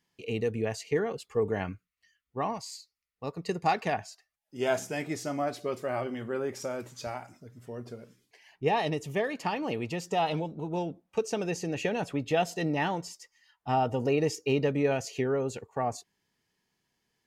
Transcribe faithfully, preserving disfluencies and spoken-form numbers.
A W S Heroes program. Ross, welcome to the podcast. Yes, thank you so much both for having me. Really excited to chat. Looking forward to it. Yeah, and it's very timely. We just, uh, and we'll, we'll put some of this in the show notes. We just announced uh, the latest A W S Heroes across